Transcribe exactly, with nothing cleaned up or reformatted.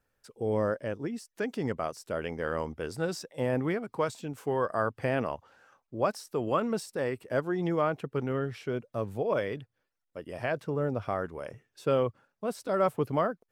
or at least thinking about starting their own business. And we have a question for our panel. What's the one mistake every new entrepreneur should avoid, but you had to learn the hard way? So let's start off with Mark.